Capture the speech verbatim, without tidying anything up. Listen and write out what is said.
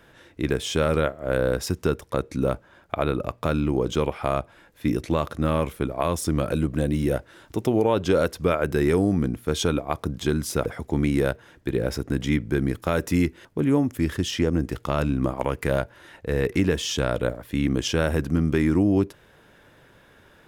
إلى الشارع، ستة قتلى على الأقل وجرحى في إطلاق نار في العاصمة اللبنانية. تطورات جاءت بعد يوم من فشل عقد جلسة حكومية برئاسة نجيب ميقاتي، واليوم في خشية من انتقال المعركة إلى الشارع في مشاهد من بيروت.